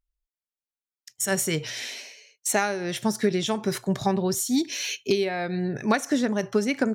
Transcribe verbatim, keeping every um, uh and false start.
Ça, c'est... Ça, euh, je pense que les gens peuvent comprendre aussi. Et euh, moi, ce que j'aimerais te poser comme